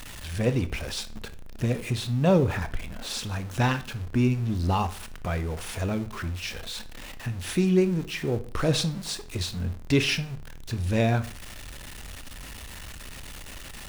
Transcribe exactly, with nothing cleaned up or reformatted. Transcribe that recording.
very pleasant. There is no happiness like that of being loved by your fellow creatures and feeling that your presence is an addition to their